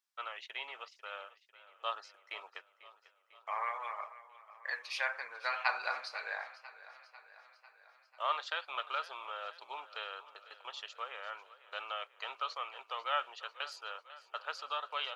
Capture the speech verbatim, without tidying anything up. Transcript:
انا عشريني بس ظهر الستين وكده. اه انت شايف ان ده الحل الامثل يعني؟ اه انا شايف انك لازم تقوم تتمشى شويه يعني، لانك انت اصلا انت وقاعد مش هتحس هتحس ظهرك وجع